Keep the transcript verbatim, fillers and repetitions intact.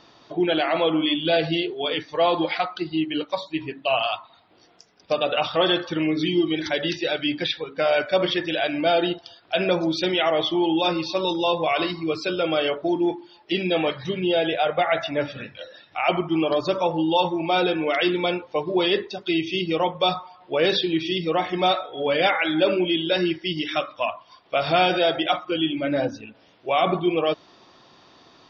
يكون العمل لله وإفراد حقه بالقصد في الطاعة. فقد أخرج الترمذي من حديث أبي كبشة الأنماري أنه سمع رسول الله صلى الله عليه وسلم يقول: إنما الدنيا لأربعة نفر: عبد رزقه الله مالا وعلما فهو يتقي فيه ربه ويصل فيه رحمه ويعلم لله فيه حقا، فهذا بأفضل المنازل. وعبد